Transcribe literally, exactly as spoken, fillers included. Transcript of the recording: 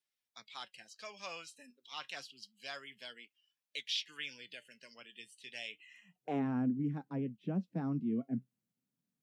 a podcast co-host, and the podcast was very, very extremely different than what it is today. And we ha- I had just found you, and